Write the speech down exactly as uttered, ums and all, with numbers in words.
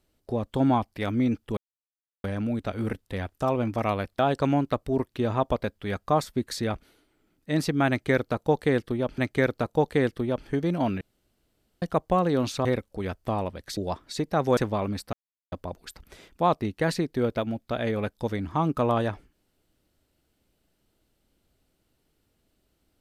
tomaattia, minttua ja muita yrttejä talven varalle. Aika monta purkkia hapatettuja kasviksia. Ensimmäinen kerta kokeiltu ja ne kerta kokeiltu ja hyvin onnistunut. Aika paljon saa herkkuja talveksi. Sitä voi se valmistaa pavuista. Vaatii käsityötä, mutta ei ole kovin hankalaa ja